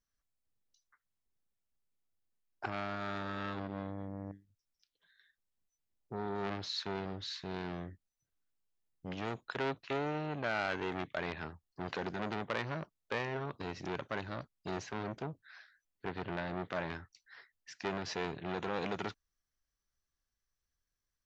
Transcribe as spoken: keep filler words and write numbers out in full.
Ah, no sé, no sé. Yo creo que la de mi pareja. Aunque ahorita no tengo pareja, pero eh, si tuviera pareja en este momento, prefiero la de mi pareja. Es que no sé, el otro, el otro